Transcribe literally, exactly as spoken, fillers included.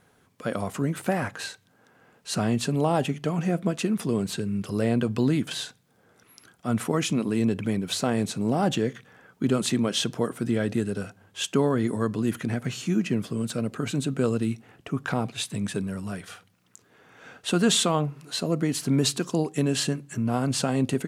by offering facts. Science and logic don't have much influence in the land of beliefs. Unfortunately, in the domain of science and logic, we don't see much support for the idea that a story or a belief can have a huge influence on a person's ability to accomplish things in their life. So this song celebrates the mystical, innocent, and non-scientific